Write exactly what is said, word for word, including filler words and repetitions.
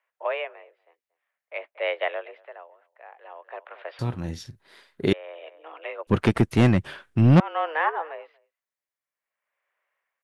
Oye, me dice, este, ya le oliste la boca, la boca al profesor, me dice. Eh, no, le digo, ¿por qué? ¿Qué tiene? No, no, nada, me dice.